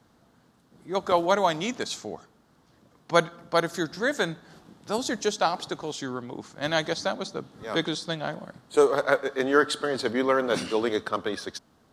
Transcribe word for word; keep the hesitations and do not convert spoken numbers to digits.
you'll go, what do I need this for? But but if you're driven, those are just obstacles you remove. And I guess that was the yeah. biggest thing I learned. So uh, in your experience, have you learned that building a company successful